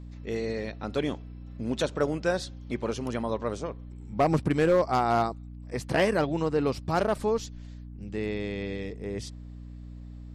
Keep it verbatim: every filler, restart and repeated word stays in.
Eh, Antonio, muchas preguntas y por eso hemos llamado al profesor. Vamos primero a extraer alguno de los párrafos de... Eh,